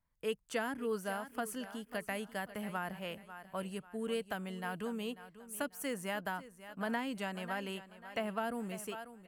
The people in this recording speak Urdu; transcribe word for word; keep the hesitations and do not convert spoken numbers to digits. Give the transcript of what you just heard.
ایک چار روزہ فصل کی کٹائی کا تہوار ہے اور یہ پورے تمل ناڈو میں سب سے زیادہ منائے جانے والے تہواروں میں سے